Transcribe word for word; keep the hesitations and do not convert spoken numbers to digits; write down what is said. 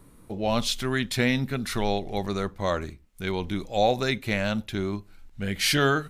wants to retain control over their party. They will do all they can to make sure